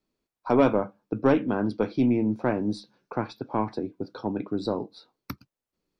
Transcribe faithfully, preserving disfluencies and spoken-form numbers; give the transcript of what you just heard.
However, the brakeman's bohemian friends crash the party, with comic results.